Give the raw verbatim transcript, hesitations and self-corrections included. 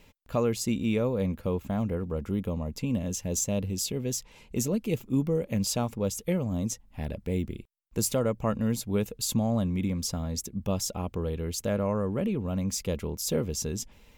Color C E O and co-founder Rodrigo Martinez has said his service is like if Uber and Southwest Airlines had a baby. The startup partners with small and medium-sized bus operators that are already running scheduled services,